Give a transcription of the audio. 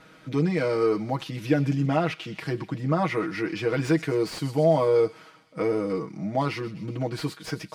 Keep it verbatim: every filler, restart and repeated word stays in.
donné, euh, moi qui viens de l'image, qui crée beaucoup d'images, j'ai réalisé que souvent, euh, euh, moi je me demandais ce que c'était